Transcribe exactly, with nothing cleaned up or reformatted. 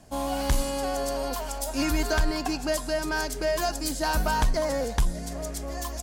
Ibi tó ní kí gbégbé máa gbé ló fi ṣàbàtẹ̀.